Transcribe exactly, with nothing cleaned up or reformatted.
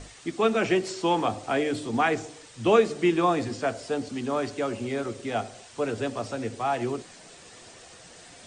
E quando a gente soma a isso mais dois bilhões e setecentos milhões, que é o dinheiro que, a, por exemplo, a Sanepar e outros